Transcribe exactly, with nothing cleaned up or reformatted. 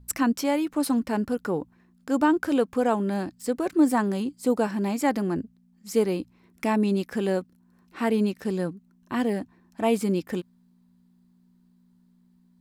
राजखान्थियारि फसंथानफोरखौ गोबां खोलोबफोरावनो जोबोद मोजाङै जौगाहोनाय जादोंमोन, जेरै गामिनि खोलोब, हारिनि खोलोब आरो रायजोनि खोलोब।